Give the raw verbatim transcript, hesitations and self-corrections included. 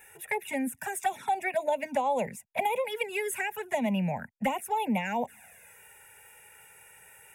Subscriptions cost one hundred eleven dollars, and I don't even use half of them anymore. That's why now